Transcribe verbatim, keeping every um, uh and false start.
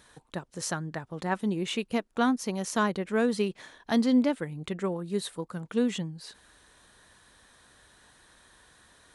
Walked up the sun-dappled avenue, she kept glancing aside at Rosie and endeavouring to draw useful conclusions.